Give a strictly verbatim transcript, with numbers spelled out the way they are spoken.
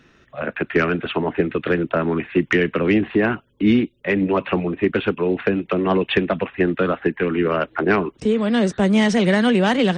efectivamente somos ciento treinta municipios y provincias, y en nuestros municipios se produce en torno al ochenta por ciento del aceite de oliva español. Sí, bueno, España es el gran olivar y la,